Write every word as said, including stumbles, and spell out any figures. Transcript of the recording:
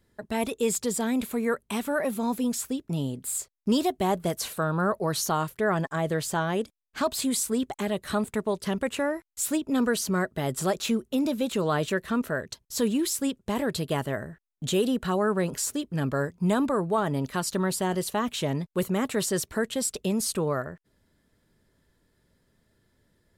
Our bed is designed for your ever-evolving sleep needs. Need a bed that's firmer or softer on either side? Helps you sleep at a comfortable temperature? Sleep Number Smart Beds let you individualize your comfort, so you sleep better together. J D Power ranks Sleep Number number one in customer satisfaction with mattresses purchased in-store.